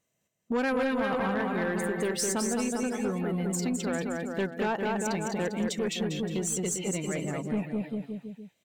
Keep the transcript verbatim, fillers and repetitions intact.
What I really want to honor here is that there's somebody with whom an instinct or a, their gut instinct, their intuition is, is hitting right now.